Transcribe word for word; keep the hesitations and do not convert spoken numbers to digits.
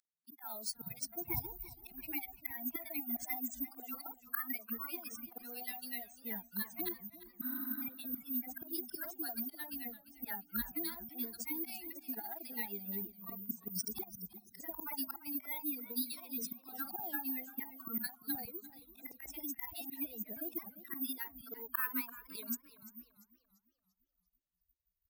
Então, súper especiales. En primera instancia tenemos al psicólogo Andrés Moreno, psicólogo de la Universidad Nacional. En ciencias cognitivas, igualmente en la Universidad Nacional, es docente e investigador del área de comunicación social. Se acompaña igualmente a Daniel Bonilla, el psicólogo de la Universidad Konrad Lorenz, es especialista en gerencia social, candidato a maestría en estudios.